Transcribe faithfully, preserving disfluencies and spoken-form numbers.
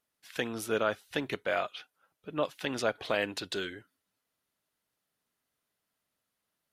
things that I think about, but not things I plan to do.